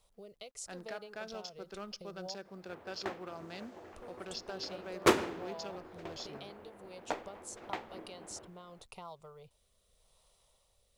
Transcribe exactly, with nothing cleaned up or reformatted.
En cap cas els patrons poden ser contractats laboralment o prestar serveis retribuïts a la Fundació.